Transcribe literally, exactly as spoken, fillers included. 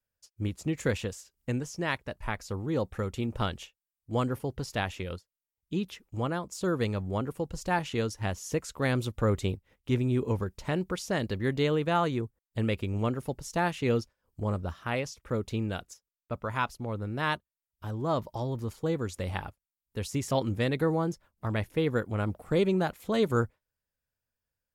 Meets nutritious in the snack that packs a real protein punch. Wonderful Pistachios. Each one-ounce serving of Wonderful Pistachios has six grams of protein, giving you over ten percent of your daily value and making Wonderful Pistachios one of the highest protein nuts. But perhaps more than that, I love all of the flavors they have. Their sea salt and vinegar ones are my favorite when I'm craving that flavor